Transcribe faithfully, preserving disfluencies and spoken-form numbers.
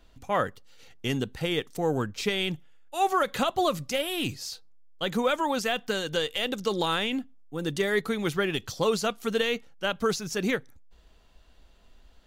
part in the pay it forward chain over a couple of days. Like whoever was at the, the end of the line when the Dairy Queen was ready to close up for the day, that person said, here,